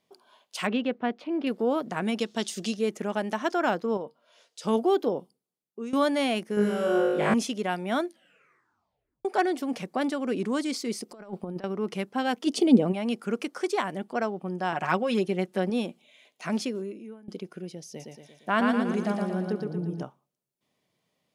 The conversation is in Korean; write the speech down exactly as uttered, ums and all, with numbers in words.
자기 계파 챙기고 남의 계파 죽이기에 들어간다 하더라도 적어도 의원의 그 양식이라면 평가는 좀 객관적으로 이루어질 수 있을 거라고 본다. 그리고 계파가 끼치는 영향이 그렇게 크지 않을 거라고 본다라고 얘기를 했더니 당시 의원들이 그러셨어요. 나는 우리 당 의원들 못 믿어.